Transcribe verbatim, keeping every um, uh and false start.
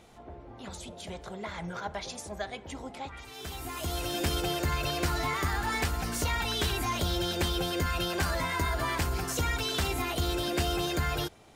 Et ensuite, tu vas être là à me rabâcher sans arrêt que tu regrettes.